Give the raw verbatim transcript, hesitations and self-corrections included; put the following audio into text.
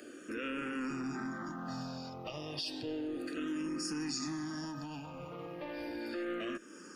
Až po krańce ziemi.